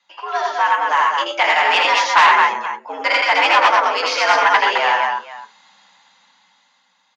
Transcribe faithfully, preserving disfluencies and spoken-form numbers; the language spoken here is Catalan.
Pel·lícules va rodar íntegrament a Espanya, concretament a la província d'Almeria.